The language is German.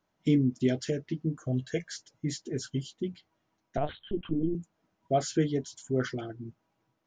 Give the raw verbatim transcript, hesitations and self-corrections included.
Im derzeitigen Kontext ist es richtig, das zu tun, was wir jetzt vorschlagen.